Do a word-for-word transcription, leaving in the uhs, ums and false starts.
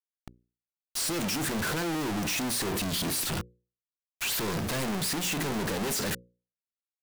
Сэр Джуффин Халли учился от ехидства, что тайным сыщикам наконец